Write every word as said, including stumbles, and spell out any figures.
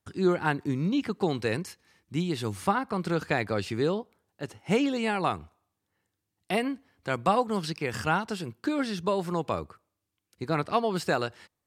uur aan unieke content die je zo vaak kan terugkijken als je wil, het hele jaar lang. En daar bouw ik nog eens een keer gratis een cursus bovenop ook. Je kan het allemaal bestellen